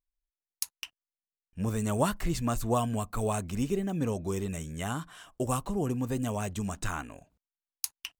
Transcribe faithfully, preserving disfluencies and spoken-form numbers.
Muthenya wa Christmas wa mwaka wa ngiri igĩrĩ na mĩrongo ĩrĩ na inya ugakorwo uri muthenya wa Jumatano.